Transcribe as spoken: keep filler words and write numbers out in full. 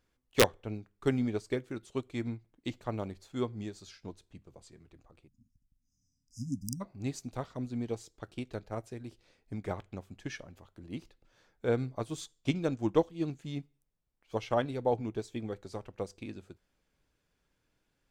ja, dann können die mir das Geld wieder zurückgeben. Ich kann da nichts für. Mir ist es Schnurzpiepe, was ihr mit dem Paket. Am nächsten Tag haben sie mir das Paket dann tatsächlich im Garten auf den Tisch einfach gelegt. Ähm, also es ging dann wohl doch irgendwie. Wahrscheinlich aber auch nur deswegen, weil ich gesagt habe, da ist Käse für.